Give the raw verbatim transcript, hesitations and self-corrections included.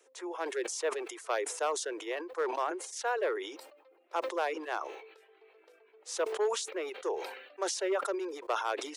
two hundred seventy-five thousand yen per month salary? Apply now. Sa post na ito, masaya kaming ibahagi